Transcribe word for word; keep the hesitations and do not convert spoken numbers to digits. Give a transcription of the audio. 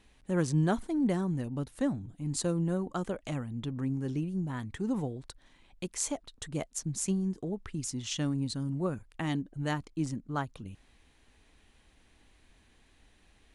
There is nothing down there but film, and so no other errand to bring the leading man to the vault except to get some scenes or pieces showing his own work, and that isn't likely.